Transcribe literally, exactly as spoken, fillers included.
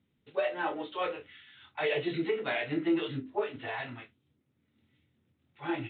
wet now. We'll start the... I, I just didn't think about it. I didn't think it was important, Dad. I'm like, Brian,